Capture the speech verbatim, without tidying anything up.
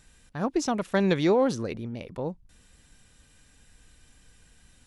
I hope he's not a friend of yours, Lady Mabel.